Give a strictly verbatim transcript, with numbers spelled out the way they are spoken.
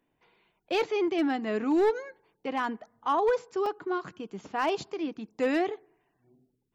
Ihr seid in einem Raum, ihr habt alles zugemacht, jedes Fenster, jede Tür.